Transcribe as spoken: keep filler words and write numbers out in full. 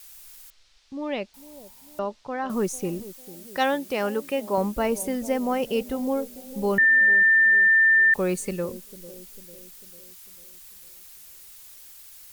মোৰ এক ব্লক কৰা হৈছিল কাৰণ তেওঁলোকে গম পাইছিল যে মই এইটো মোৰ বন্ধুৰ কৰিছিলোঁ।